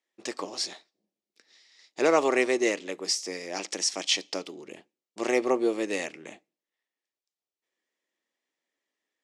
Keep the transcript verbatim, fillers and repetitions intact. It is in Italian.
Tante cose. E allora vorrei vederle queste altre sfaccettature. Vorrei proprio vederle.